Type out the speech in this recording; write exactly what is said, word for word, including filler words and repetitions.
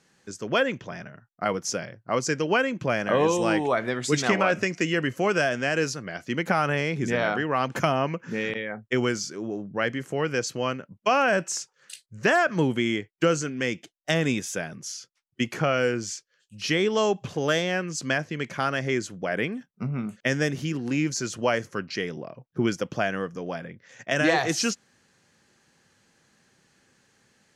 is The Wedding Planner. I would say. I would say The Wedding Planner oh, is like, I've never seen which that came one. out I think the year before that, and that is Matthew McConaughey. He's yeah. in every rom com. Yeah, yeah, yeah. It was right before this one, but that movie doesn't make any sense because J-Lo plans Matthew McConaughey's wedding, mm-hmm. and then he leaves his wife for J-Lo, who is the planner of the wedding. And yes. I, it's just